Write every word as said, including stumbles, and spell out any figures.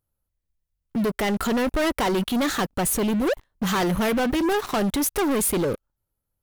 দোকানখনৰ পৰা কালি কিনা শাক-পাচলিবোৰ ভাল হোৱাৰ বাবে মই সন্তুষ্ট হৈছিলোঁ।